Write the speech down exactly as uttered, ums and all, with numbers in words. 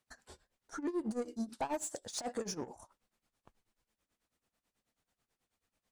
plus de y passent chaque jour.